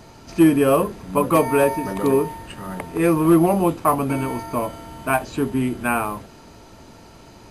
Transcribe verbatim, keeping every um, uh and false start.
studio, but God bless, it's good. It will be one more time and then it will stop. That should be now.